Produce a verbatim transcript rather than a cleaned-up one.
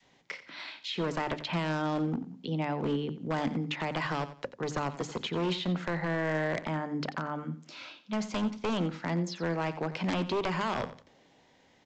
She was out of town. You know, we went and tried to help resolve the situation for her. And, um, you know, same thing. Friends were like, what can I do to help?